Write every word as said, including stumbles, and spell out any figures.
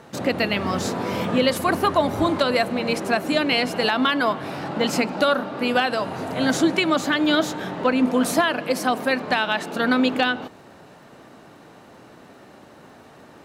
que tenemos. Y el esfuerzo conjunto de administraciones de la mano del sector privado en los últimos años por impulsar esa oferta gastronómica